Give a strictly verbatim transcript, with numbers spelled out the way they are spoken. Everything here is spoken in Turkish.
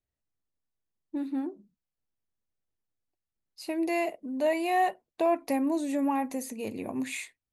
Hı hı. Şimdi dayı dört Temmuz Cumartesi geliyormuş.